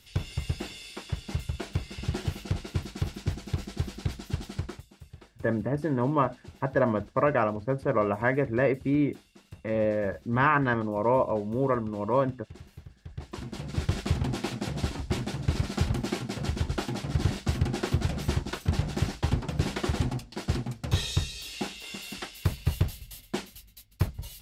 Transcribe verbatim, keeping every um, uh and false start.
انت تحس ان هم حتى لما تتفرج على مسلسل ولا حاجه تلاقي فيه آه، معنى من وراه او مورال من وراه انت.